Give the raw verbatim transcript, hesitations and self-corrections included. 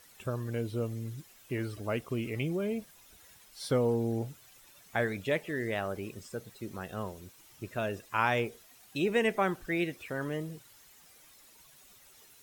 determinism is likely anyway. So I reject your reality and substitute my own, because I, even if I'm predetermined,